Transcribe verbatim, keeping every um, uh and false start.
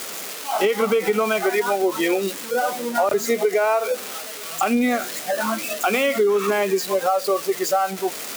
एक रुपये किलो में गरीबों को गेहूँ, और इसी प्रकार अन्य अनेक योजनाएं जिसमें खास तौर से किसान को